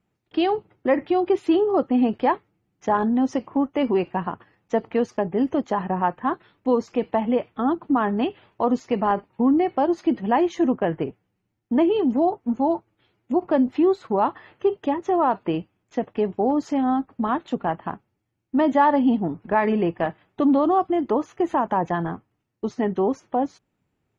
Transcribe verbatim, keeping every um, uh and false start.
क्यों, लड़कियों के सींग होते हैं क्या? जान ने उसे घूरते हुए कहा, जबकि उसका दिल तो चाह रहा था वो उसके पहले आंख मारने और उसके बाद घूरने पर उसकी धुलाई शुरू कर दे। नहीं, वो वो वो कंफ्यूज हुआ कि क्या जवाब दे, जबकि वो उसे आंख मार चुका था। मैं जा रही हूँ गाड़ी लेकर, तुम दोनों अपने दोस्त के साथ आ जाना। उसने दोस्त पर